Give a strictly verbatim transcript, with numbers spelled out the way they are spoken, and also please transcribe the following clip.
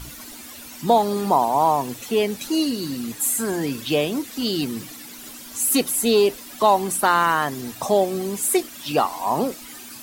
夢望天梯似人見，涉涉江山空識洋。